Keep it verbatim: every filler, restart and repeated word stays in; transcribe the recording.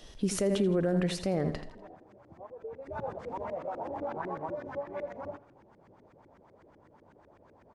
He said you would understand.